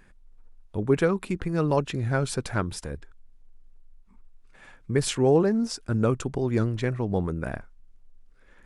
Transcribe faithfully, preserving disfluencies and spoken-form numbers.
A widow keeping a lodging-house at Hampstead. Miss Rawlins, a notable young gentlewoman there.